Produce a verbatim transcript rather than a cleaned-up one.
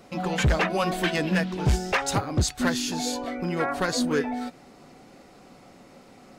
Ankles got one for your necklace. Time is precious when you're oppressed with